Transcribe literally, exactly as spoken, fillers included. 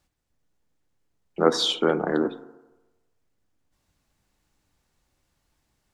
Das ist schön eigentlich.